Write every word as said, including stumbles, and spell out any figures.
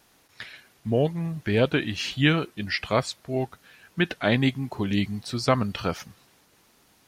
Morgen werde ich hier in Straßburg mit einigen Kollegen zusammentreffen.